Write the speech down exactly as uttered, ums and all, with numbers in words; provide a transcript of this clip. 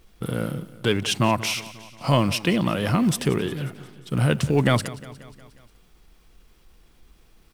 eh, David Schnarchs hörnstenar i hans teorier. Så det här är två ganska